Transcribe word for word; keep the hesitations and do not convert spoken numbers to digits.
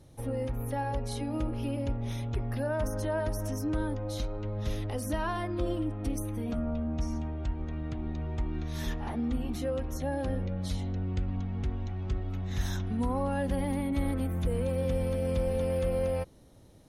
Without you here, it costs just as much as I need these things. I need your touch more than anything.